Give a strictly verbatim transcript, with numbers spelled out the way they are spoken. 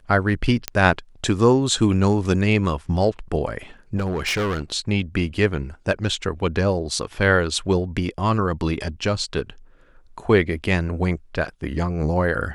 I repeat that, to those who know the name of Maltboy, no assurance need be given that Mister Waddell's affairs will be honorably adjusted. Quigg again winked at the young lawyer,